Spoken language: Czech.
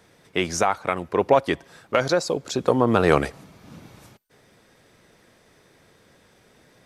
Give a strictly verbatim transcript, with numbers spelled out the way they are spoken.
jejich záchranu proplatit. Ve hře jsou přitom miliony.